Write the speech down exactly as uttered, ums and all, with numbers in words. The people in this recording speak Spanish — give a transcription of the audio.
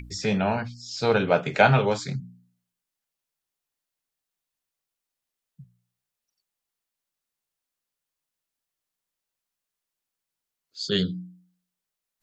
Sí, ¿no? Es sobre el Vaticano, algo así. Sí.